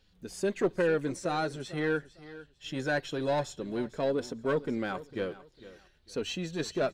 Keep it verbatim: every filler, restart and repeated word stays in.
The central pair of incisors here, she's actually lost them. We would call this a broken mouth goat. So she's just got